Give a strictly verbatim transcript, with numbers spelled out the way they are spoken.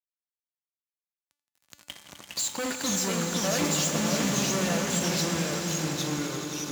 Сколько денег, да, что мы